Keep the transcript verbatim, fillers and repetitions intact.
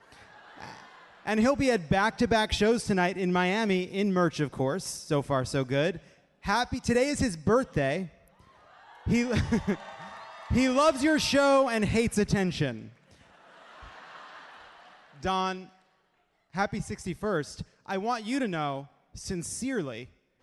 And he'll be at back-to-back shows tonight in Miami, in merch, of course. So far, so good. Happy, today is his birthday. He, he loves your show and hates attention. Don, happy sixty-first. I want you to know, sincerely,